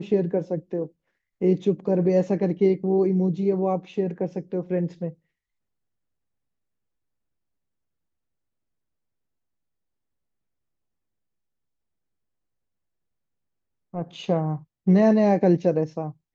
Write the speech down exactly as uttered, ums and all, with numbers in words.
Share कर सकते हो। ए चुप कर बे ऐसा करके एक वो इमोजी है, वो आप शेयर कर सकते हो फ्रेंड्स में। अच्छा, नया नया कल्चर ऐसा।